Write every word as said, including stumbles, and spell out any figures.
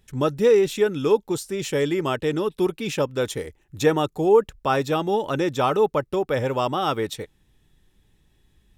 મધ્ય એશિયન લોક કુસ્તી શૈલી માટેનો તુર્કી શબ્દ છે, જેમાં કોટ, પાયજામો અને જાડો પટ્ટો પહેરવામાં આવે છે.